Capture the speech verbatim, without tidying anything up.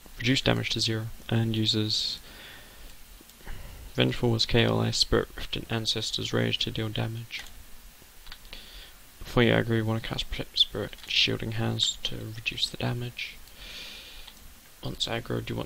reduce damage to zero, and uses Vengeful K L S, Spirit Rift, and Ancestor's Rage to deal damage. Before you aggro, you want to cast Protect Spirit, Shielding Hands to reduce the damage. Once aggroed, you want